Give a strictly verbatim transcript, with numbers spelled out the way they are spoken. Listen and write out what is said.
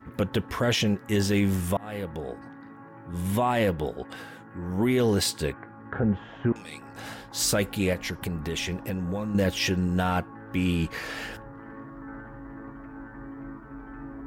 but depression is a viable, viable, realistic, consuming psychiatric condition, and one that should not be